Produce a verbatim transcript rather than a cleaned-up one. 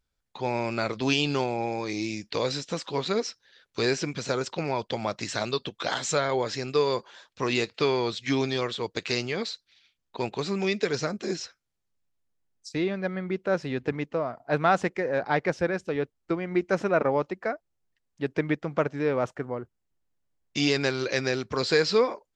con Arduino y todas estas cosas, puedes empezar es como automatizando tu casa o haciendo proyectos juniors o pequeños con cosas muy interesantes. Sí, un día me invitas y yo te invito a... Es más, hay que, eh, hay que hacer esto. Yo, tú me invitas a la robótica, yo te invito a un partido de básquetbol. Y en el, en el proceso